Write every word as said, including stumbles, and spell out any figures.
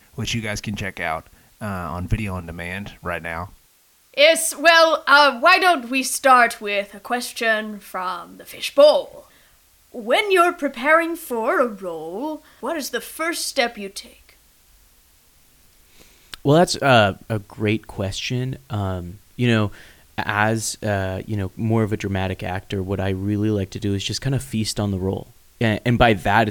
which you guys can check out uh, on video on demand right now. Yes, well, uh, why don't we start with a question from the fishbowl? When you're preparing for a role, what is the first step you take? Well, that's uh, a great question. Um, you know, as, uh, you know, more of a dramatic actor, what I really like to do is just kind of feast on the role. And, and by that,